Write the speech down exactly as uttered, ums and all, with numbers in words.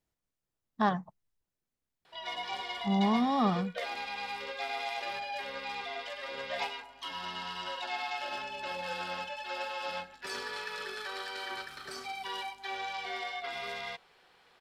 ค่ะอ๋อ